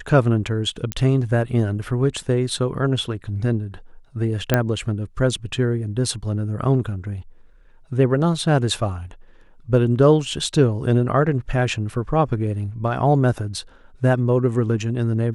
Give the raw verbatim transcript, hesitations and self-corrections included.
Covenanters obtained that end for which they so earnestly contended, the establishment of Presbyterian discipline in their own country. They were not satisfied, but indulged still in an ardent passion for propagating, by all methods, that mode of religion in the neighborhood.